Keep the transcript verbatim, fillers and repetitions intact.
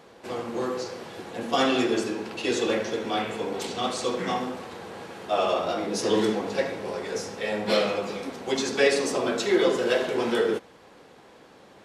how it works. And finally, there's the piezoelectric microphone, which is not so common. Uh, I mean, it's a little bit more technical, I guess, and uh, which is based on some materials that actually, when they're